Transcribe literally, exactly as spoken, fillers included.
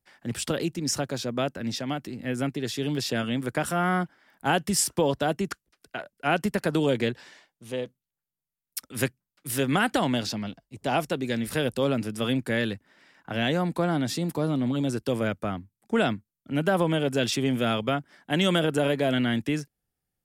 אני פשוט ראיתי משחק השבת, אני שמעתי, האזנתי לשירים ושערים, וככה אהדתי ספורט, אהדתי, אהדתי את הכדורגל, ו, ו, ומה אתה אומר שם? התאהבת בגלל נבחרת הולנד ודברים כאלה. הרי היום כל האנשים כל הזמן אומרים איזה טוב היה פעם. כולם. נדב אומר את זה על שבעים וארבע, אני אומר את זה הרגע על הניינטיז,